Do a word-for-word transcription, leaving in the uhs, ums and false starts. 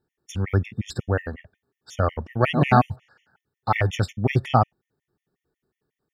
really get used to wearing it. So right now, I just wake up